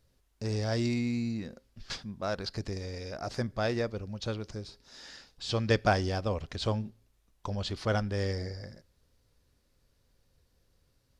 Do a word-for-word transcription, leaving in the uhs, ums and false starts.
Eh, hay bares que te hacen paella, pero muchas veces son de paellador, que son como si fueran de...